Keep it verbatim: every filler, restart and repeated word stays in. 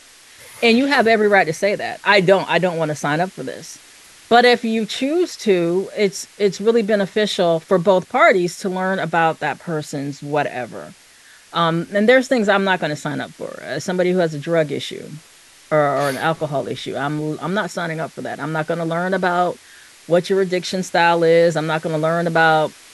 And you have every right to say that. I don't. I don't want to sign up for this. But if you choose to, it's it's really beneficial for both parties to learn about that person's whatever. Um, and there's things I'm not going to sign up for. As somebody who has a drug issue or, or an alcohol issue, I'm I'm not signing up for that. I'm not going to learn about what your addiction style is. I'm not going to learn about